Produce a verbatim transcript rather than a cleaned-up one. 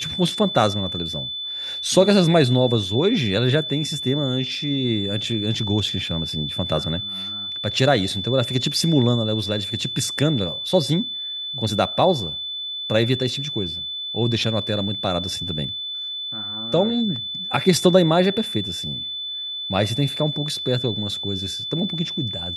tipo fosse um fantasma na televisão. Só que essas mais novas hoje, elas já têm sistema anti, anti, anti-ghost, que chama assim, de fantasma, né? Ah, Pra tirar isso. Então ela fica tipo simulando, né, os L E Ds fica tipo piscando ó, sozinho, quando você dá pausa, pra evitar esse tipo de coisa. Ou deixando a tela muito parada assim também. ah, Então, a questão da imagem é perfeita, assim. Mas você tem que ficar um pouco esperto com algumas coisas. Tomar um pouquinho de cuidado.